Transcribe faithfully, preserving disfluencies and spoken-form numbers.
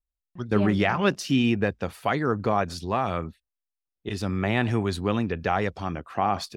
The yeah. reality that the fire of God's love is a man who was willing to die upon the cross to